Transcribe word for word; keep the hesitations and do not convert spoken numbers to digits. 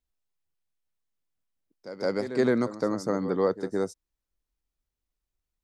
طب طب احكي لي احكي لي نكتة نكتة مثلا مثلا دلوقتي دلوقتي كده. كده.